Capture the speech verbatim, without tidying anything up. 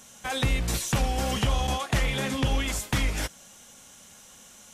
Lipsuu jo eilen luisti.